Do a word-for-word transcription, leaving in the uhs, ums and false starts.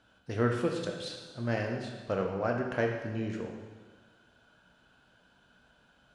They heard footsteps, a man's, but of a lighter type than usual.